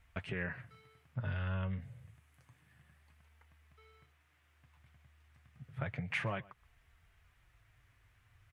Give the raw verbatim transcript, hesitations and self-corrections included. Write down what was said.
back here. Um, if I can try